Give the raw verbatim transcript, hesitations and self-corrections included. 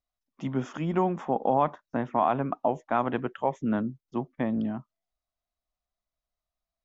Die Befriedung vor Ort sei vor allem Aufgabe der Betroffenen, so Peña.